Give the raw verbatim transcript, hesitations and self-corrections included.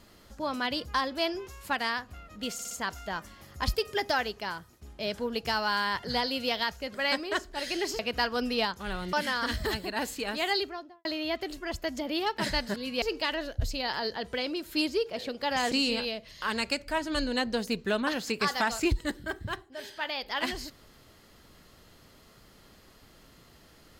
poemari El vent farà dissabte. Estic platòrica. Eh, publicava la Lídia Gázquez Premis, perquè no sé què tal, bon dia. Hola, bon dia. Bona. Gràcies. I ara li pregunto a la Lídia, ja tens prestatgeria? Per tant, Lídia, encara, o sigui, el, el premi físic, això encara... Sí, o sigui... en aquest cas m'han donat dos diplomes, o sigui que ah, és fàcil. Doncs paret, ara no sé...